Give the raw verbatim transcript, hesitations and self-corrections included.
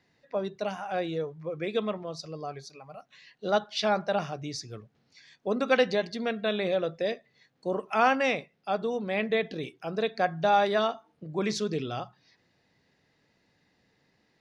ಪವಿತ್ರ ಪೈಗಂಬರ್ ಮೊಹಮ್ಮದ್ ಸಲ್ಲಲ್ಲಾಹು ಅಲೈಹಿ ವಸಲ್ಲಮರ ಲಕ್ಷಾಂತರ ಹದೀಸ್ಗಳು. ಒಂದು ಕಡೆ ಜಡ್ಜ್ಮೆಂಟ್ನಲ್ಲಿ ಹೇಳುತ್ತೆ ಕುರ್ಆನೇ ಅದು ಮ್ಯಾಂಡೇಟ್ರಿ ಅಂದರೆ ಕಡ್ಡಾಯಗೊಳಿಸುವುದಿಲ್ಲ,